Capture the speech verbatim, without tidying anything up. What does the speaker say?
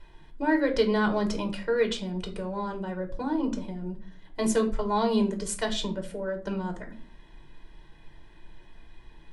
Margaret did not want to encourage him to go on by replying to him, and so prolonging the discussion before the mother.